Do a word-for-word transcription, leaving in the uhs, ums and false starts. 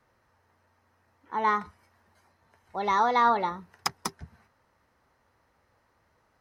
Hola. Hola, hola, hola.